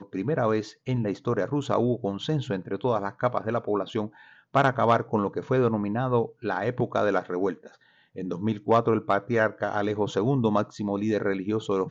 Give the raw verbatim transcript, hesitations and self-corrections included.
Por primera vez en la historia rusa hubo consenso entre todas las capas de la población para acabar con lo que fue denominado la época de las revueltas. En dos mil cuatro, el patriarca Alejo segundo, máximo líder religioso de los